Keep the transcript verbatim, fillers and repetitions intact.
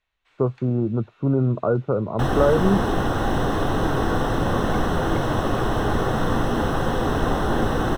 dass sie mit zunehmendem Alter im Amt bleiben.